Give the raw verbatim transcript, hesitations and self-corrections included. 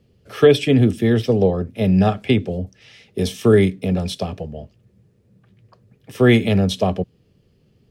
A Christian who fears the Lord and not people is free and unstoppable. Free and unstoppable.